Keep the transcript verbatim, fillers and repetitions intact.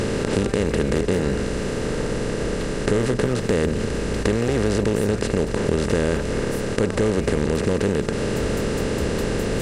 the inn in the inn. Govardhan's bed, dimly visible in its nook, was there, but Govardhan was not in it.